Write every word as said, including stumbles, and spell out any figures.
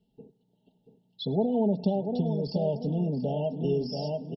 So what I want to talk to this afternoon about is